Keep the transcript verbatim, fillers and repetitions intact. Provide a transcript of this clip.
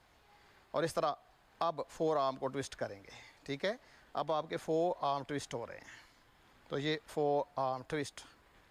और इस तरह अब फोर आर्म को ट्विस्ट करेंगे, ठीक है। अब आपके फोर आर्म ट्विस्ट हो रहे हैं, तो ये फोर आर्म ट्विस्ट